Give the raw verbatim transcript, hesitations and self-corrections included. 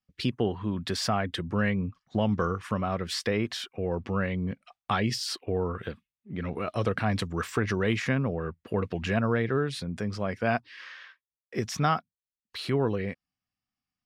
people who decide to bring lumber from out of state or bring ice or, you know, other kinds of refrigeration or portable generators and things like that, it's not purely